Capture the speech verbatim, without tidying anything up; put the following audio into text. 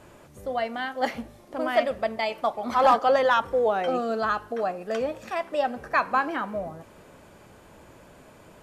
สวยมากเลยเพิ่งสะดุดบันไดตกลงมาเราก็เลยลาป่วยเออลาป่วยเลยแค่เตรียมกลับบ้านไปหาหมอ